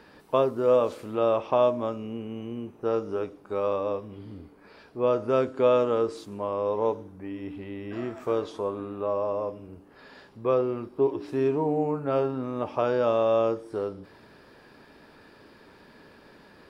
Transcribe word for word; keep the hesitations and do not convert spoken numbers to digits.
قد أفلح من تزكى وذكر اسم ربه فصلى بل تؤثرون الحياة